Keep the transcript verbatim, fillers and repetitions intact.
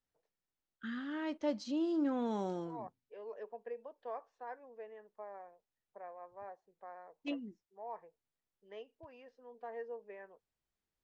Ai, tadinho. Ó, eu, eu comprei Botox, sabe? Um veneno pra, pra lavar, assim, pra, pra ver Sim. se morre. Nem com isso não tá resolvendo.